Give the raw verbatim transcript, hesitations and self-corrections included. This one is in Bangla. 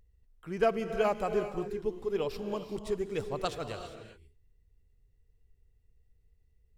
ক্রীড়াবিদরা তাদের প্রতিপক্ষদের অসম্মান করছে দেখলে হতাশা জাগে।